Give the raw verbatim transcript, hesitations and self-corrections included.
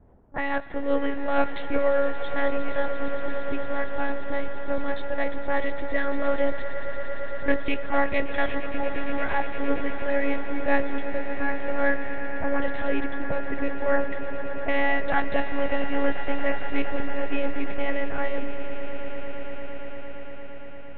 I absolutely loved your signing it up with Rusty Card last night so much that I decided to download it. Rusty Card, get in touch with me. You were absolutely hilarious. You guys were spectacular. I want to tell you to keep up the good work. And I'm definitely going to be listening next week when Woody and Buchanan. I am